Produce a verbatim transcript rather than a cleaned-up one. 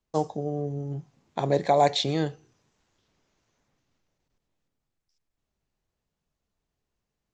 com a América Latina.